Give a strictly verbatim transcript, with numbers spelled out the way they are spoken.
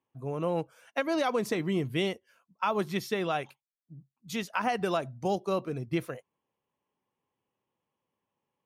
going on. And really, I wouldn't say reinvent. I would just say like, just I had to like bulk up in a different